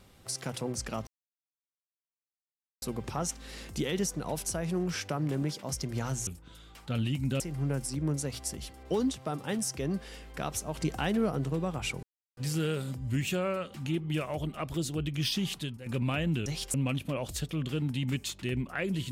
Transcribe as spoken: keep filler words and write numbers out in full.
Kartons gerade so gepasst. Die ältesten Aufzeichnungen stammen nämlich aus dem Jahr da liegen da neunzehnhundertsiebenundsechzig. Und beim Einscannen gab es auch die eine oder andere Überraschung. Diese Bücher geben ja auch einen Abriss über die Geschichte der Gemeinde. Und manchmal auch Zettel drin, die mit dem eigentlichen